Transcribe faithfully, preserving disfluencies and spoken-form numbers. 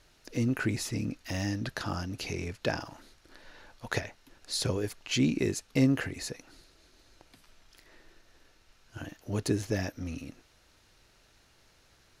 increasing and concave down. Okay, so if G is increasing, all right, what does that mean?